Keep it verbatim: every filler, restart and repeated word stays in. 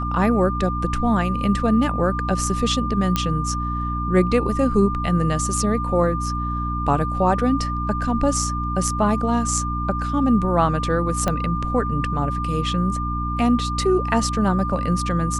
I worked up the twine into a network of sufficient dimensions, rigged it with a hoop and the necessary cords, bought a quadrant, a compass, a spyglass, a common barometer with some important modifications, and two astronomical instruments